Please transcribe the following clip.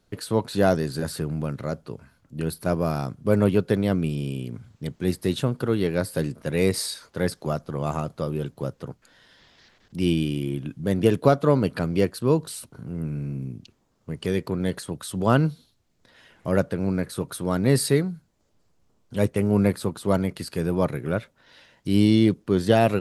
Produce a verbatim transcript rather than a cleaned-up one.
Xbox ya desde hace un buen rato. Yo estaba, bueno, yo tenía mi, mi PlayStation, creo llegué hasta el tres, tres, cuatro, ajá, todavía el cuatro. Y vendí el cuatro, me cambié a Xbox, mm, me quedé con Xbox One. Ahora tengo un Xbox One S, ahí tengo un Xbox One X que debo arreglar. Y pues ya